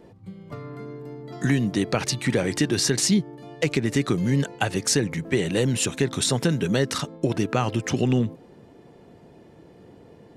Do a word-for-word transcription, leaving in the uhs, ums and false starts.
L'une des particularités de celle-ci est qu'elle était commune avec celle du P L M sur quelques centaines de mètres au départ de Tournon.